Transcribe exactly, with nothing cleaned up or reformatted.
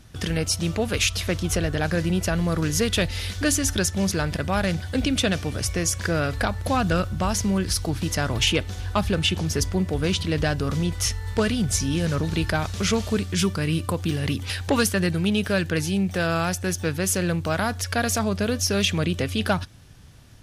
Trâneți din povești, fetițele de la grădinița numărul zece găsesc răspuns la întrebare, în timp ce ne povestesc cap-coadă, basmul Scufița Roșie. Aflăm și cum se spun poveștile de adormit părinții în rubrica Jocuri, jucării, copilării. Povestea de duminică îl prezintă astăzi pe Vesel Împărat, care s-a hotărât să-și mărite fiica